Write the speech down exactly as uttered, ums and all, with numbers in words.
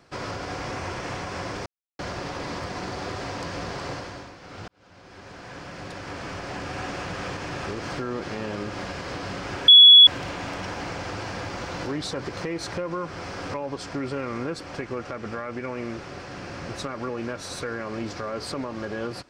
Go through and reset the case cover, put all the screws in. On this particular type of drive, you don't even, it's not really necessary on these drives. Some of them it is.